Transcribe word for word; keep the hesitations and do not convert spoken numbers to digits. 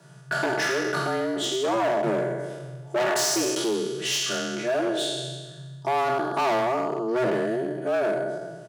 Country claims yonder that seek ye, strangers, on our living earth.